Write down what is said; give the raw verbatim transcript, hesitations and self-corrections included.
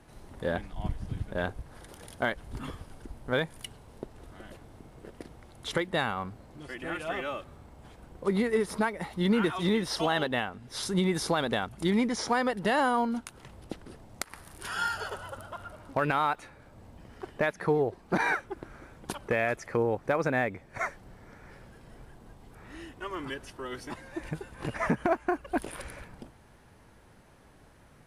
Yeah. I mean, obviously. Yeah. Alright. Ready? Alright. Straight down. No, straight, straight down, up. straight up. Well, you, it's not. You need to. You need to slam it down. You need to slam it down. You need to slam it down. Or not. That's cool. That's cool. That was an egg. Now my mitt's frozen.